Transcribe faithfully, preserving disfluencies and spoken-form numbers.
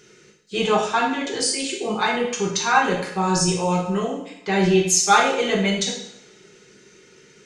Jedoch handelt es sich um eine totale Quasiordnung, da je zwei Elemente